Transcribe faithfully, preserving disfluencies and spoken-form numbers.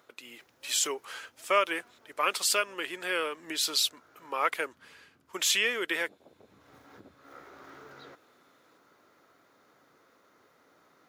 de, de så. Før det, det er bare interessant med hende her, missus Markham. Hun siger jo i det her